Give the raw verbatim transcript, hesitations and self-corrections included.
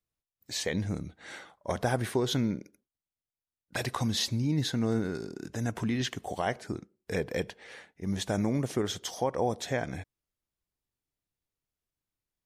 sandheden. Og der har vi fået sådan, der er det kommet snigende sådan noget, den her politiske korrekthed, at, at jamen, hvis der er nogen, der føler sig trådt over tæerne,